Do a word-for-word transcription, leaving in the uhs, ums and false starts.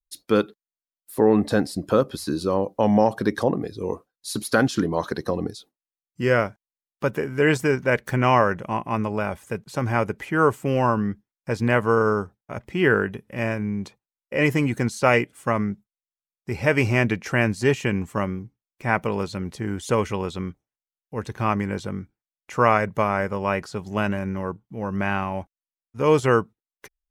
but for all intents and purposes are, are market economies or substantially market economies. Yeah, but th- there's the, that canard on, on the left that somehow the pure form has never appeared, and anything you can cite from the heavy-handed transition from capitalism to socialism or to communism tried by the likes of Lenin or or Mao, those are